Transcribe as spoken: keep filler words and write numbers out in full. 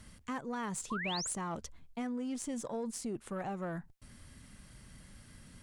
At last he backs out and leaves his old suit forever.